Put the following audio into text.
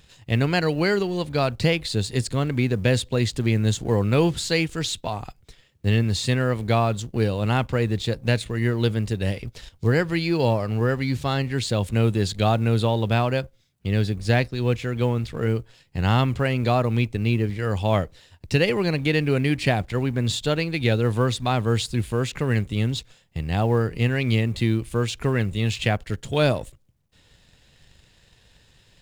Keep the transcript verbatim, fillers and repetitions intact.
And no matter where the will of God takes us, it's going to be the best place to be in this world. No safer spot than in the center of God's will. And I pray that that's where you're living today. Wherever you are and wherever you find yourself, know this: God knows all about it. He knows exactly what you're going through. And I'm praying God will meet the need of your heart. Today we're going to get into a new chapter. We've been studying together verse by verse through First Corinthians, and now we're entering into First Corinthians chapter twelve.